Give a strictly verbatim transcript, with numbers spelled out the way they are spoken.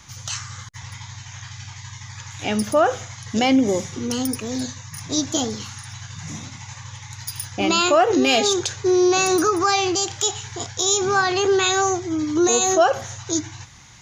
M for mango. Mango. Eaten. N Ma for nest. Mango बोल के E बोले mango. O for